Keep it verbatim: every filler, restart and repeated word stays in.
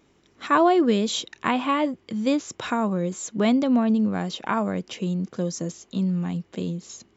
How I wish I had these powers when the morning rush hour train closes in my face.